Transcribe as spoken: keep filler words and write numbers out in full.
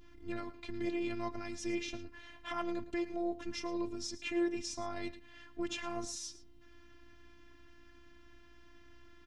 you know, community and organization having a bit more control of the security side, which has